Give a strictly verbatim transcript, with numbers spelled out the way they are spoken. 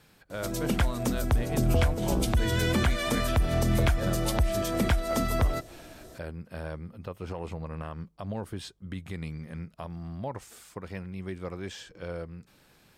Uh, best wel een uh, interessant album, deze drie tracks die uh, Amorphis heeft uitgebracht. En um, dat is alles onder de naam Amorphis Beginning. En Amorph, voor degene die niet weet wat het is, um,